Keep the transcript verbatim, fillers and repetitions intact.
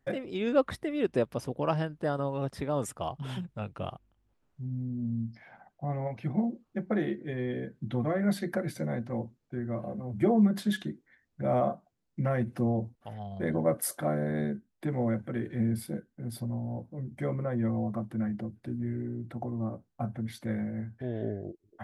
で留学してみるとやっぱそこら辺ってあの違うんですか？うん。なんか。うん、あの、基本、やっぱり、えー土台がしっかりしてないと、っていうか、あの、業務知識がないと、あ英語があ。使えても、やっぱり、えーせその、業務内容が分かってないとっていうところがあったりして、おお。